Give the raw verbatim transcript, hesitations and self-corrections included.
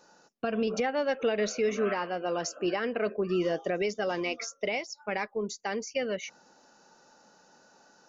Per mitjà de declaració jurada de l'aspirant recollida a través de l'annex tres farà constància d'això.